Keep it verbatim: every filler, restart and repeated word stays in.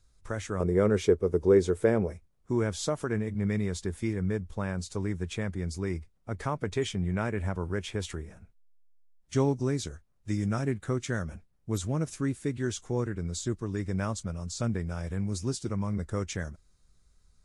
Pressure on the ownership of the Glazer family, who have suffered an ignominious defeat amid plans to leave the Champions League, a competition United have a rich history in. Joel Glazer, the United co-chairman, was one of three figures quoted in the Super League announcement on Sunday night and was listed among the co-chairmen.